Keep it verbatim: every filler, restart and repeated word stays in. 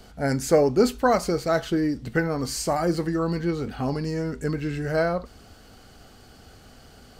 And so this process actually, depending on the size of your images and how many images you have,